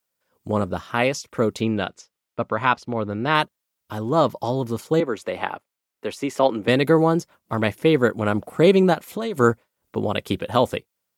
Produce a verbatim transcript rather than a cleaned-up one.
one of the highest protein nuts. But perhaps more than that, I love all of the flavors they have. Their sea salt and vinegar ones are my favorite when I'm craving that flavor but want to keep it healthy.